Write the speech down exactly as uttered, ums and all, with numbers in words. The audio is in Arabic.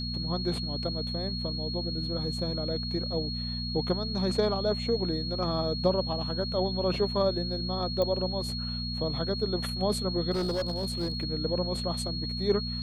مهندس معتمد، فاهم؟ فالموضوع بالنسبه لي هيسهل عليا كتير قوي، وكمان هيسهل عليا في شغلي ان انا هتدرب على حاجات اول مره اشوفها، لان المعهد ده بره مصر. فالحاجات اللي في مصر غير اللي بره مصر، يمكن اللي بره مصر احسن بكتير.